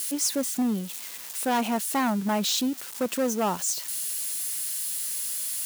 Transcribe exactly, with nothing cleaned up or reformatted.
Peace with me, for I have found my sheep which was lost.